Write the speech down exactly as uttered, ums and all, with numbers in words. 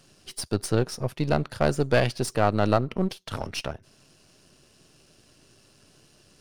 Bezirks auf die Landkreise Berchtesgadener Land und Traunstein.